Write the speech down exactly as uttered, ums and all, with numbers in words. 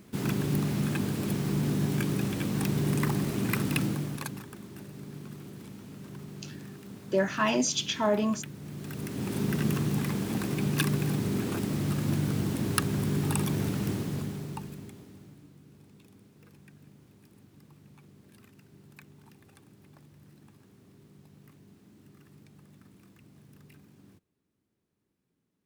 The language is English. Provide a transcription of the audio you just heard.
Their highest charting